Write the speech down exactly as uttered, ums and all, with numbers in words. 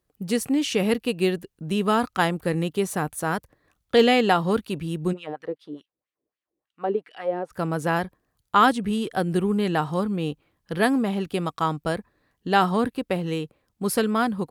جس نے شہر کے گرد دیوار قائم کرنے کے ساتھ ساتھ قلعہ لاہور کی بھی بنیاد رکھی ملک ایاز کا مزار آج بھی اندرون لاہور میں رنگ محل کے مقام پر لاہور کے پہلے مسلمان حکم